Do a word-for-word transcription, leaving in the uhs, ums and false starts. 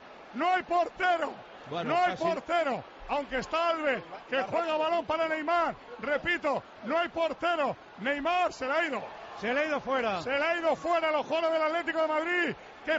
No hay portero. Bueno, no hay casi... portero. Aunque está Alves, que juega balón para Neymar. Repito, no hay portero. Neymar se le ha ido. Se le ha ido fuera. Se le ha ido fuera a los jugadores del Atlético de Madrid. Que